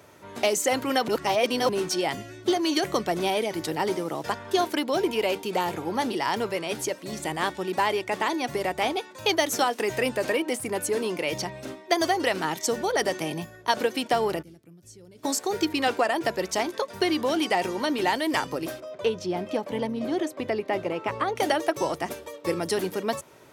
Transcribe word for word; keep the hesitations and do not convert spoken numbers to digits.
È sempre una blocca di Norwegian, la miglior compagnia aerea regionale d'Europa, che offre voli diretti da Roma, Milano, Venezia, Pisa, Napoli, Bari e Catania per Atene e verso altre trentatré destinazioni in Grecia. Da novembre a marzo vola ad Atene. Approfitta ora della promozione con sconti fino al quaranta per cento per i voli da Roma, Milano e Napoli. Aegean ti offre la migliore ospitalità greca anche ad alta quota. Per maggiori informazioni